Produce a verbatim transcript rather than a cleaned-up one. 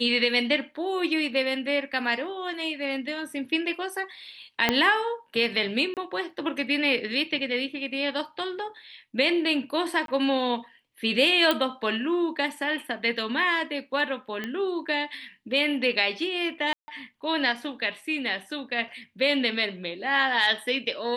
y de vender pollo y de vender camarones y de vender un sinfín de cosas al lado, que es del mismo puesto porque tiene, viste que te dije que tiene dos toldos, venden cosas como fideos, dos por lucas, salsas de tomate, cuatro por lucas, vende galletas con azúcar, sin azúcar, vende mermelada, aceite, oh,